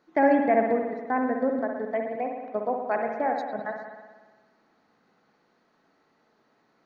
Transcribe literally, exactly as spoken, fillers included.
Toider puutus talle tundmatu Danilenko kokku alles jaoskonnas.